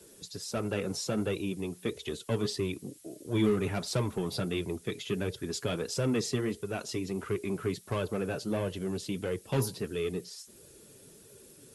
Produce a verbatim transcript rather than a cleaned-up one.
to Sunday and Sunday evening fixtures. Obviously, we already have some form of Sunday evening fixture, notably the Sky Bet Sunday series, but that sees incre- increased prize money. That's largely been received very positively, and it's